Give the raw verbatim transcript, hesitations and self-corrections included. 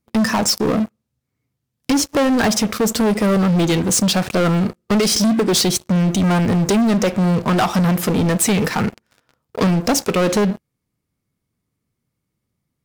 in Karlsruhe. Ich bin Architekturhistorikerin und Medienwissenschaftlerin und ich liebe Geschichten, die man in Dingen entdecken und auch anhand von ihnen erzählen kann. Und das bedeutet,